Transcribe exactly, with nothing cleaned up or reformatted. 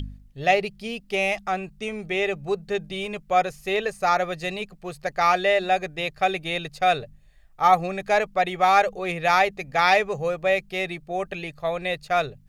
लड़िकीकेँ अन्तिम बेर बुध दिन परसेल सार्वजनिक पुस्तकालय लग देखल गेल छल आ हुनकर परिवार ओहि राति गाएब होबयके रिपोट लिखओने छल।